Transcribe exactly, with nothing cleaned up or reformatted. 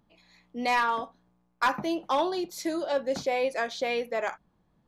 Now, I think only two of the shades are shades that are